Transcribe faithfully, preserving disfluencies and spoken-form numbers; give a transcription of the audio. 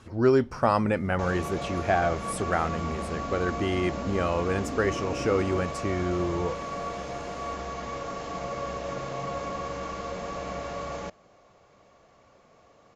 really prominent memories that you have surrounding music, whether it be, you know, an inspirational show you went to.